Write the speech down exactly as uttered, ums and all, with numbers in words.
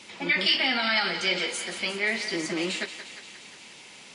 And you're keeping an eye on the digits, the fingers, just mm-hmm. to make sure.